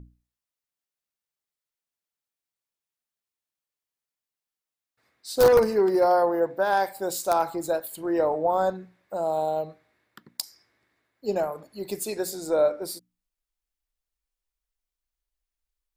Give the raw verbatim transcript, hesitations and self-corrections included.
So here we are, we are back. The stock is at three oh one. Um, you know, you can see this is a this is